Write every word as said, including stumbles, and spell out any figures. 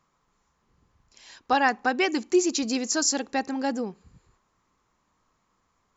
парад победы в тысяча девятьсот сорок пятом году